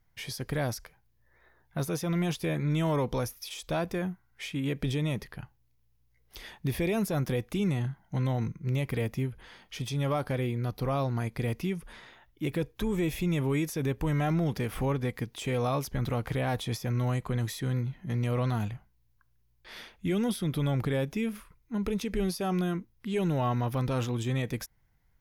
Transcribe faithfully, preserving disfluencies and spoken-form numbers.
și să crească. Asta se numește neuroplasticitate și epigenetică. Diferența între tine, un om necreativ, și cineva care e natural mai creativ, e că tu vei fi nevoit să depui mai mult efort decât ceilalți pentru a crea aceste noi conexiuni neuronale. Eu nu sunt un om creativ, în principiu înseamnă eu nu am avantajul genetic